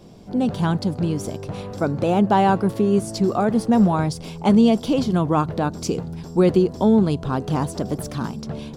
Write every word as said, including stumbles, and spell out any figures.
An account of music, from band biographies to artist memoirs and the occasional rock doc too. We're the only podcast of its kind.